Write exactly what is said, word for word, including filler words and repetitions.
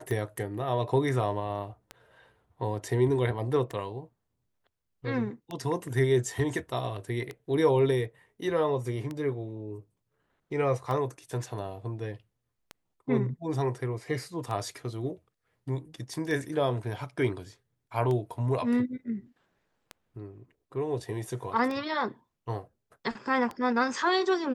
대학교였나? 아마 거기서 아마 어 재밌는 걸 만들었더라고. 그래서 응. 어 저것도 되게 재밌겠다. 되게 우리가 원래 일어나는 것도 되게 힘들고 일어나서 가는 것도 귀찮잖아. 근데 그걸 응. 누운 상태로 세수도 다 시켜주고 누, 이렇게 침대에서 일어나면 그냥 학교인 거지. 바로 건물 앞에. 음. 음, 그런 거 재밌을 것 같아. 아니면 어, 약간 약간 난 사회적인